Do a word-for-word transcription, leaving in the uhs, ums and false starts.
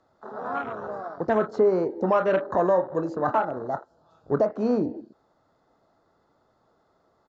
ওটা হচ্ছে তোমাদের কলব, বলি সুবহানাল্লাহ। ওটা কি?